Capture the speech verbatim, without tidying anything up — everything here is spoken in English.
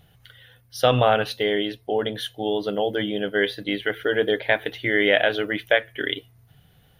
Some monasteries, boarding schools, and older universities refer to their cafeteria as a refectory.